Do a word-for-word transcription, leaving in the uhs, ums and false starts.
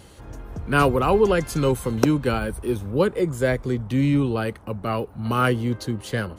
Now, what I would like to know from you guys is what exactly do you like about my YouTube channel?